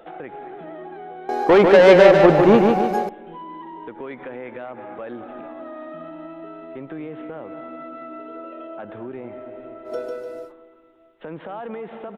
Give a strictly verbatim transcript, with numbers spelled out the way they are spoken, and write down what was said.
कोई कहेगा बुद्धि तो कोई कहेगा बल की, किंतु ये सब अधूरे हैं। संसार में सब